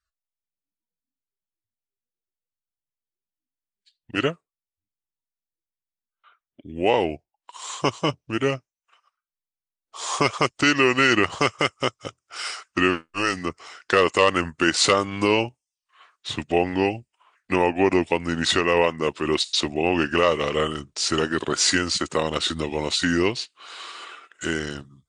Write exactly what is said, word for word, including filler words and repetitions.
Mira, wow, mira, telonero, tremendo. Claro, estaban empezando, supongo, no me acuerdo cuándo inició la banda, pero supongo que claro, habrán- será que recién se estaban haciendo conocidos. Eh,